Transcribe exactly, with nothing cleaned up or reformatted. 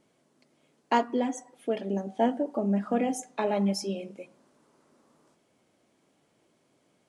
Atlas fue relanzado con mejoras al año siguiente.